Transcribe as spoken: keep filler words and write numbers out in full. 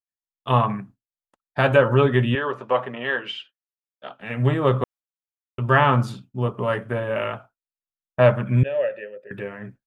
um, had that really good year with the Buccaneers, uh, and we look the Browns look like they, uh, have no idea what they're doing.